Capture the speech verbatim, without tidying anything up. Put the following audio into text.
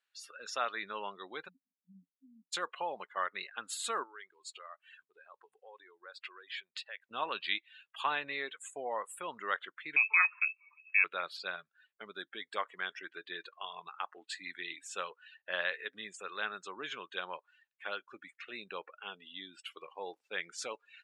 sadly no longer with him, Sir Paul McCartney and Sir Ringo Starr, with the help of audio restoration technology, pioneered for film director Peter for that. Um, remember the big documentary they did on Apple T V? So uh, it means that Lennon's original demo could be cleaned up and used for the whole thing. So